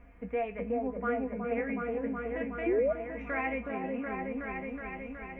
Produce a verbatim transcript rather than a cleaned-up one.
today that you will find some very specific strategies